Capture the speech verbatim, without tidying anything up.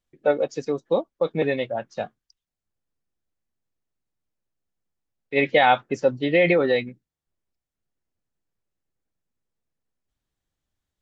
तब अच्छे से उसको पकने देने का। अच्छा, फिर क्या आपकी सब्जी रेडी हो जाएगी।